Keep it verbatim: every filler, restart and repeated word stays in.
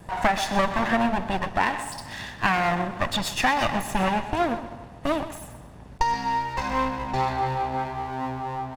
Fresh local honey would be the best, um, but just try it and see how you feel. Thanks.